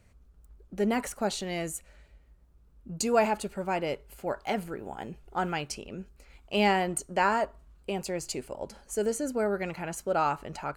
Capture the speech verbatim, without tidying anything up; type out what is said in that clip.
The next question is, do I have to provide it for everyone on my team? And that answer is twofold. So this is where we're going to kind of split off and talk